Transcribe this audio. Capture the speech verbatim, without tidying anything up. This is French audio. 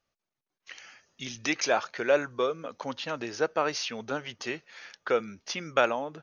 Il déclare que l'album contient des apparitions d'invités comme Timbaland,